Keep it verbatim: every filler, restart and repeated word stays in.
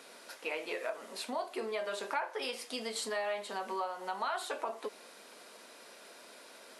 шмотки. У меня даже карта есть скидочная. Раньше она была на Маше. Потом